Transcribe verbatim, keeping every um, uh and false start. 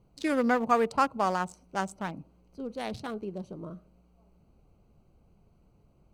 Do you remember what we talked about last last time? 住在上帝的什么？